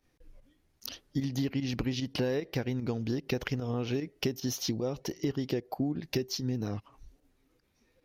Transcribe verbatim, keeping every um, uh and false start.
Il dirige Brigitte Lahaie, Karine Gambier, Catherine Ringer, Cathy Stewart, Erika Kuhl, Cathy Ménard.